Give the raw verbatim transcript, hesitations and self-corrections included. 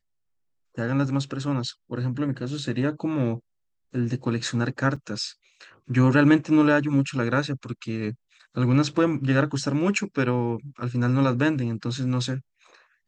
que hagan las demás personas. Por ejemplo, en mi caso sería como el de coleccionar cartas. Yo realmente no le hallo mucho la gracia porque algunas pueden llegar a costar mucho, pero al final no las venden, entonces no sé.